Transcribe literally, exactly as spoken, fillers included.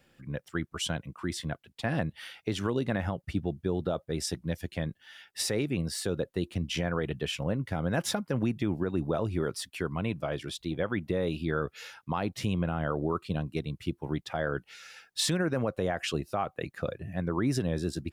at three percent increasing up to ten is really going to help people build up a significant savings so that they can generate additional income. And that's something we do really well here at Secure Money Advisors, Steve. Every day here, my team and I are working on getting people retired sooner than what they actually thought they could. And the reason is, is